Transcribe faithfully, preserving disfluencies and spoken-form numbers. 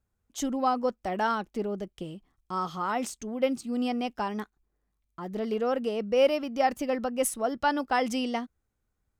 ಶುರುವಾಗೋದ್ ತಡ ಆಗ್ತಿರೋದಕ್ಕೆ ಆ ಹಾಳ್ ಸ್ಟೂಡೆಂಟ್ಸ್ ಯೂನಿಯನ್ನೇ ಕಾರಣ. ಅದ್ರಲ್ಲಿರೋರ್ಗೆ ಬೇರೆ ವಿದ್ಯಾರ್ಥಿಗಳ್ ಬಗ್ಗೆ ಸ್ವಲ್ಪನೂ ಕಾಳ್ಜಿ ಇಲ್ಲ.